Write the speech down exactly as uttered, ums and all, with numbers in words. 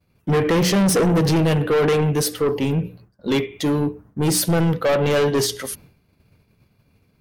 Mutations in the gene encoding this protein lead to Meesmann corneal dystrophy.